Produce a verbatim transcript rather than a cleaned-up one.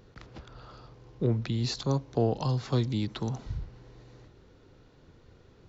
убийство по алфавиту